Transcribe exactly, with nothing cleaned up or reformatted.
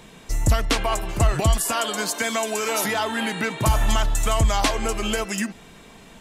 Turned up off a perk. Boy, I'm solid and stand on with us. See, I really been popping my shit on a whole nother level. You